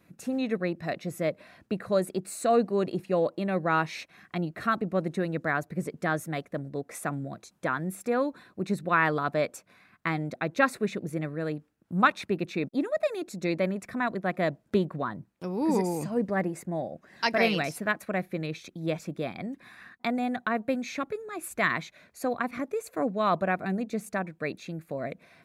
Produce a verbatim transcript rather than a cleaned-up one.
continue to repurchase it because it's so good if you're in a rush and you can't be bothered doing your brows, because it does make them look somewhat done still, which is why I love it. And I just wish it was in a really much bigger tube. You know what they need to do? They need to come out with like a big one because it's so bloody small. Agreed. But anyway, so that's what I finished yet again. And then I've been shopping my stash. So I've had this for a while, but I've only just started reaching for it.